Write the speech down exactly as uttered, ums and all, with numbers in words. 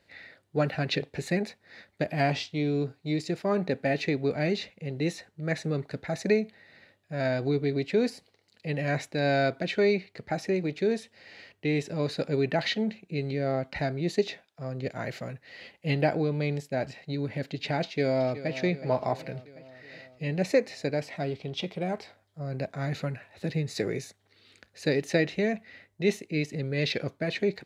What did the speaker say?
one hundred percent, but as you use your phone, the battery will age and this maximum capacity uh, will be reduced. And as the battery capacity reduces, there is also a reduction in your time usage on your iPhone. And that will mean that you will have to charge your battery more often. And that's it. So that's how you can check it out on the iPhone thirteen series. So it said here, this is a measure of battery